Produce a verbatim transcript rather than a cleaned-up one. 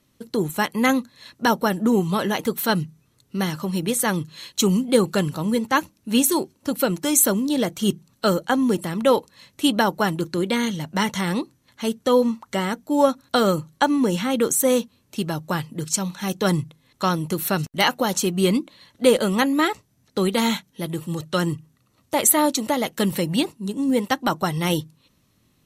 tủ vạn năng, bảo quản đủ mọi loại thực phẩm, mà không hề biết rằng chúng đều cần có nguyên tắc. Ví dụ, thực phẩm tươi sống như là thịt ở âm mười tám độ thì bảo quản được tối đa là ba tháng, hay tôm, cá, cua ở âm mười hai độ C thì bảo quản được trong hai tuần. Còn thực phẩm đã qua chế biến để ở ngăn mát tối đa là được một tuần. Tại sao chúng ta lại cần phải biết những nguyên tắc bảo quản này?